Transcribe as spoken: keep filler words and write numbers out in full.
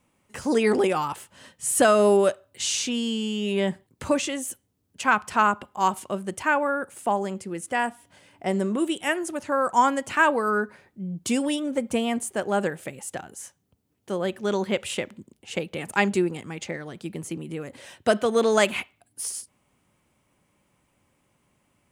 clearly off. So she pushes Chop Top off of the tower, falling to his death. And the movie ends with her on the tower doing the dance that Leatherface does. The like little hip ship shake dance. I'm doing it in my chair, like you can see me do it. But the little like